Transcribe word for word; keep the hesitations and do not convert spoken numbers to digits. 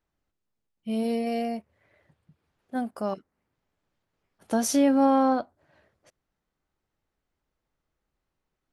へえ、なんか、私は、